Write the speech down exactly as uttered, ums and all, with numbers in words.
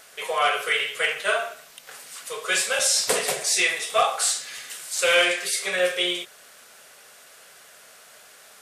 Required a three D printer for Christmas, as you can see in this box. So this is going to be